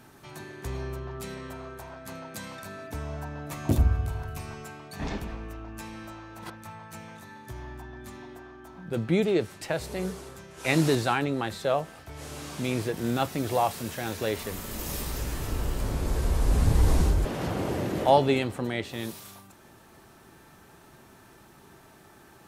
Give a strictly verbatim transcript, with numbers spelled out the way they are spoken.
The beauty of testing and designing myself means that nothing's lost in translation. All the information